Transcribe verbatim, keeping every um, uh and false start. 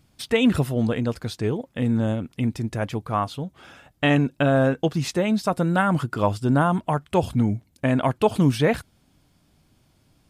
steen gevonden in dat kasteel, in, uh, in Tintagel Castle. En uh, op die steen staat een naam gekrast, de naam Artochnu. En Artochnu zegt